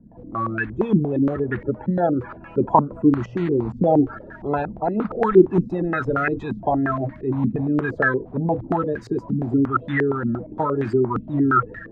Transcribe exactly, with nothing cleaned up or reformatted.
uh, do in order to prepare the part for machining. So uh, I imported this in as an I G E S file, and you can notice our raw coordinate system is over here and the part is over here.